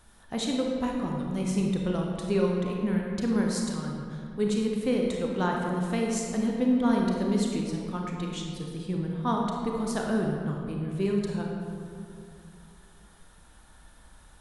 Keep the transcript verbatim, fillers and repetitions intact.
As she looked back on them, they seemed to belong to the old ignorant, timorous time, when she had feared to look life in the face and had been blind to the mysteries and contradictions of the human heart because her own had not been revealed to her.